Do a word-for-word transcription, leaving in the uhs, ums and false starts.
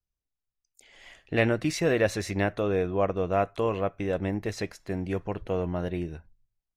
La noticia del asesinato de Eduardo Dato rápidamente se extendió por todo Madrid.